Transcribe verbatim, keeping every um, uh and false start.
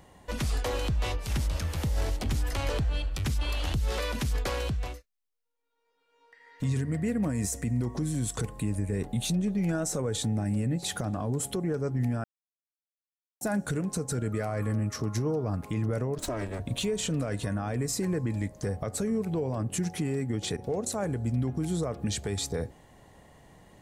yirmi bir Mayıs bin dokuz yüz kırk yedi'de İkinci Dünya Savaşı'ndan yeni çıkan Avusturya'da dünya Kırım Tatarı bir ailenin çocuğu olan İlber Ortaylı iki yaşındayken ailesiyle birlikte atayurdu olan Türkiye'ye göç etti. Ortaylı bin dokuz yüz altmış beş'te